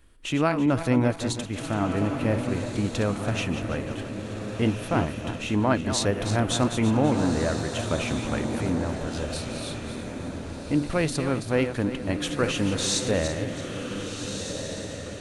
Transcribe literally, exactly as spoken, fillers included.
She lacked nothing that is to be found in a carefully detailed fashion plate. In fact, she might be said to have something more than the average fashion plate female possesses. In place of a vacant, expressionless stare,